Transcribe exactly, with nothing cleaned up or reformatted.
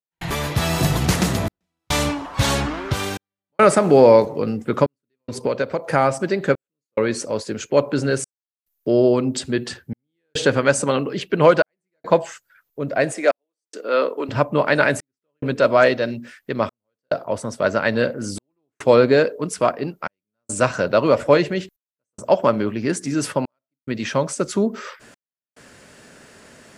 Hallo aus Hamburg und willkommen zum Sport, der Podcast mit den Köpfen-Stories aus dem Sportbusiness und mit mir, Stefan Westermann. Und ich bin heute einziger Kopf und einziger Host äh, und habe nur eine einzige Story mit dabei, denn wir machen heute ausnahmsweise eine Solo-Folge und zwar in eigener Sache. Darüber freue ich mich, dass es auch mal möglich ist. Dieses Format gibt mir die Chance dazu.